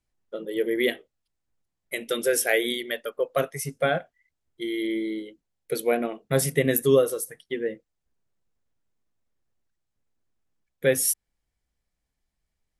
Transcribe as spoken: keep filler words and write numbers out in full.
donde yo vivía. Entonces ahí me tocó participar y pues bueno, no sé si tienes dudas hasta aquí de, pues